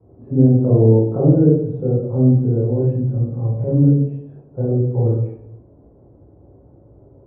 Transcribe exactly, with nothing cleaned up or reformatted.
And so Congress uh, on the Washington, uh, Cambridge, Valley Forge.